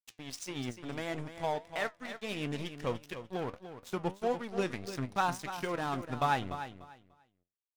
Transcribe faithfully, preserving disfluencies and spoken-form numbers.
received from the man who called every game that he coached at Florida. So before reliving some classic showdowns in the Bayou,